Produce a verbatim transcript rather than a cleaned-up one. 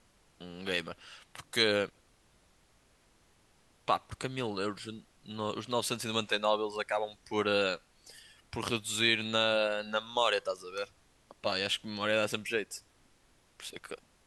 um gamer. Porque, pá, porque a mil euros, no- os novecentos e noventa e nove eles acabam por, eh, por reduzir na, na memória, estás a ver? Pá, e acho que a memória dá sempre jeito. Por isso é que